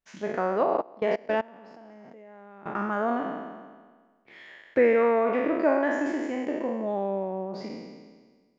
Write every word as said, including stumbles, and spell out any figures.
recaudó, ya esperamos justamente a, a Madonna, pero yo creo que aún así se siente como si